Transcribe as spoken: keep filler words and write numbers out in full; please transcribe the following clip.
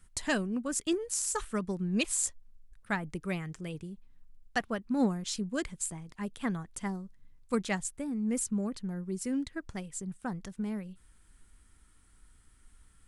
tone was insufferable, miss," cried the grand lady. But what more she would have said I cannot tell, for just then Miss Mortimer resumed her place in front of Mary.